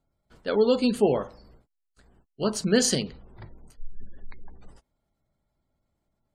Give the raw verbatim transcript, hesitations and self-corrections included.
that we're looking for. What's missing?